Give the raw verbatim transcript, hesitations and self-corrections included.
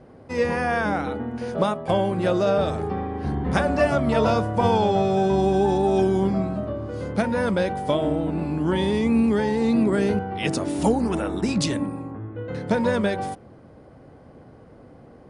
Yeah, my Ponula Pandemula phone. Pandemic phone. Ring, ring, ring. It's a phone with a legion. Pandemic